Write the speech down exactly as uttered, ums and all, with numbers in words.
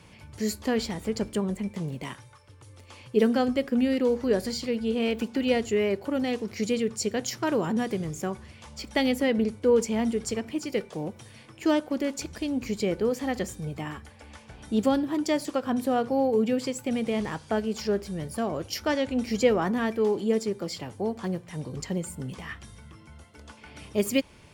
부스터샷을 접종한 상태입니다. 이런 가운데 금요일 오후 여섯 시를 기해 빅토리아주의 코로나십구 규제 조치가 추가로 완화되면서 식당에서의 밀도 제한 조치가 폐지됐고 큐알코드 체크인 규제도 사라졌습니다. 입원 환자 수가 감소하고 의료 시스템에 대한 압박이 줄어들면서 추가적인 규제 완화도 이어질 것이라고 방역당국은 전했습니다. 에스비에스